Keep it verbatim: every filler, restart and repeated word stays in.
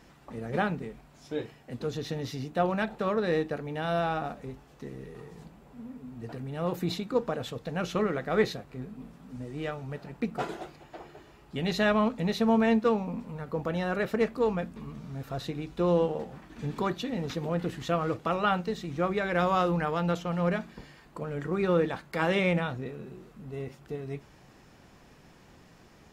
era grande. Sí. Entonces se necesitaba un actor de determinada este, determinado físico para sostener solo la cabeza, que medía un metro y pico. Y en ese, en ese momento un, una compañía de refresco me, me facilitó un coche. En ese momento se usaban los parlantes y yo había grabado una banda sonora con el ruido de las cadenas de, de, este, de